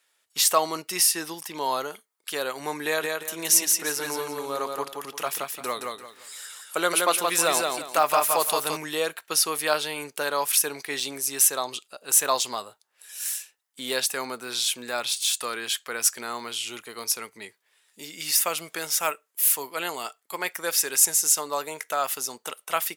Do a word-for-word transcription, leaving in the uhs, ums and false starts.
está uma notícia de última hora, que era uma mulher que tinha sido presa no, no aeroporto por tráfico de droga. Olhamos para a televisão e estava a foto da mulher que passou a viagem inteira a oferecer-me queijinhos e a ser, alme- a ser algemada. E esta é uma das milhares de histórias que parece que não, mas juro que aconteceram comigo. E isso faz-me pensar, fogo, olhem lá, como é que deve ser a sensação de alguém que está a fazer um tra- tráfico